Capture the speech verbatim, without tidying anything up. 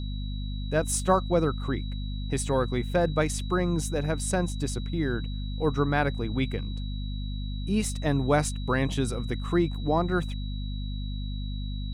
That's Starkweather Creek, historically fed by springs that have since disappeared or dramatically weakened. East and west branches of the creek wander through